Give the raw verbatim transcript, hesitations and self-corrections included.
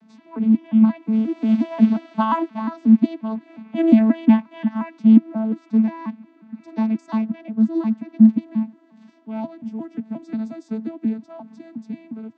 According to my reading, and with five thousand people in the arena, and our team rose to that, to that excitement. It was electric in the feedback. Well, when Georgia comes in, as I said, they'll be a top ten team, but if